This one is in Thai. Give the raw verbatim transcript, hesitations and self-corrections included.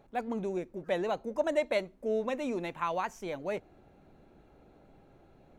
แล้วมึงดูกูเป็นหรือเปล่ากูก็ไม่ได้เป็นกูไม่ได้อยู่ในภาวะเสี่ยงเว้ย